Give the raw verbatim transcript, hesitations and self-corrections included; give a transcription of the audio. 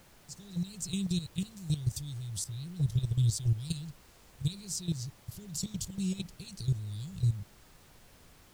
As far as the Knights aim to end their three-game stride when they play the Minnesota Wild. Vegas is forty-two twenty-eight, eighth overall, and